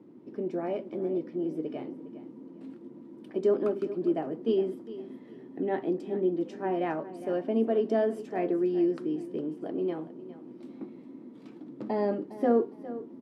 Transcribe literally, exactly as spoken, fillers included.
You can dry it and then you can use it again. I don't know if you can do that with these. I'm not intending to try it out. So if anybody does try to reuse these things, let me know. Um, so